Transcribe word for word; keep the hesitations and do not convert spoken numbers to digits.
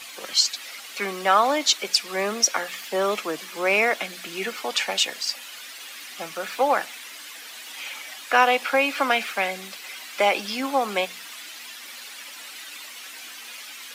First, through knowledge, its rooms are filled with rare and beautiful treasures. Number four, God, I pray for my friend that you will make